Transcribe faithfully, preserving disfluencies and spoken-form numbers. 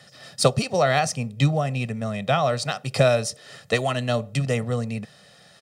So people are asking, do I need a million dollars? Not because they want to know, do they really need